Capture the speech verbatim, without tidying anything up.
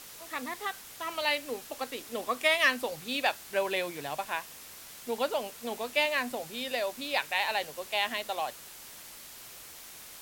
คันถ้าถ้าทำอะไรหนูปกติหนูก็แก้งานส่งพี่แบบเร็วๆอยู่แล้วปะคะหนูก็ส่งหนูก็แก้งานส่งพี่เร็วพี่อยากได้อะไรหนูก็แก้ให้ตลอด